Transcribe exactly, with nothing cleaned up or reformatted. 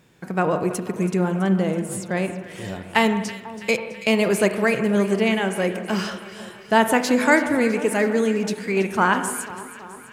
talk about what we typically do on Mondays, right? Yeah. And it, and it was like right in the middle of the day, and I was like, oh, that's actually hard for me because I really need to create a class.